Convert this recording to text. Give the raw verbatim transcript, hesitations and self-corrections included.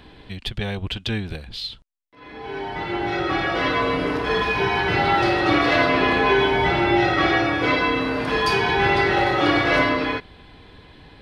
to be able to do this.